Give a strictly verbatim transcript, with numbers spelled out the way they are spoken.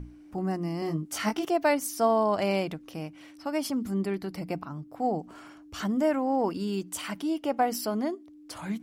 보면은 자기계발서에 이렇게 서 계신 분들도 되게 많고 반대로 이 자기계발서는 절대